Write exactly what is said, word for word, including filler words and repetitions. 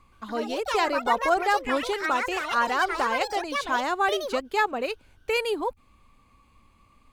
હોઈએ ત્યારે બપોરના ભોજન માટે આરામદાયક અને છાયાવાળી જગ્યા મળે તેની હું